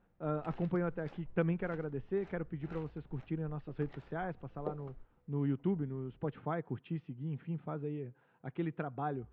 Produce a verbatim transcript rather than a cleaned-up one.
uh, acompanhou até aqui, também quero agradecer. Quero pedir para vocês curtirem as nossas redes sociais, passar lá no, no YouTube, no Spotify, curtir, seguir, enfim, faz aí aquele trabalho